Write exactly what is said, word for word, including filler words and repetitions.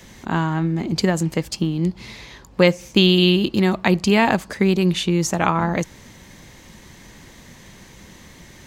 um, in two thousand fifteen with the, you know, idea of creating shoes that are